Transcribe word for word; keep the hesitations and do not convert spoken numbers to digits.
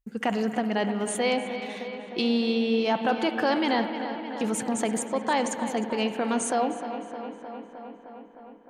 O cara já tá mirado em você. E a própria câmera que você consegue spotar, você consegue pegar informação